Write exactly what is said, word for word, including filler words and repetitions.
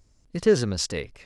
It is a mistake.